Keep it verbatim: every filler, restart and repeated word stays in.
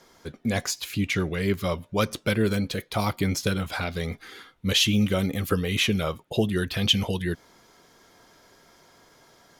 the next future wave of what's better than TikTok instead of having machine gun information of hold your attention, hold your